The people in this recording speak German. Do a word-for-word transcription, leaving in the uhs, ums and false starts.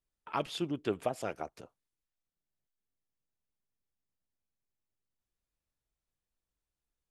Absolute Wasserratte.